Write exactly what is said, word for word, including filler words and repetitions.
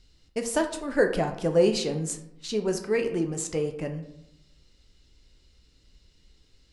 If such were her calculations, she was greatly mistaken.